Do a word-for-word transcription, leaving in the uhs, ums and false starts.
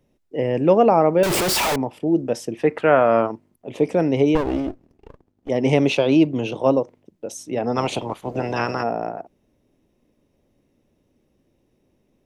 آه، اللغة العربية الفصحى المفروض، بس الفكرة الفكرة ان هي ايه، يعني هي مش عيب مش غلط، بس يعني انا مش المفروض ان انا